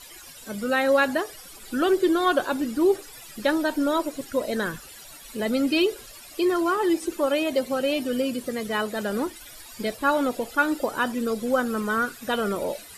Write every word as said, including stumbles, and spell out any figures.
Abdoulaye Wade lomtinoɗo Abdou Diouf jangatnoko ko to ena Lamine Gueye ina wawi siforede horejo leydi Sénégal gadano nde tawno ko kanko ardino gouvernement gadano o